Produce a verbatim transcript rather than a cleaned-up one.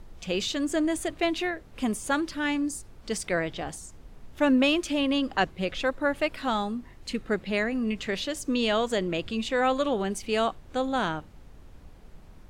Temptations in this adventure can sometimes discourage us. From maintaining a picture-perfect home to preparing nutritious meals and making sure our little ones feel the love.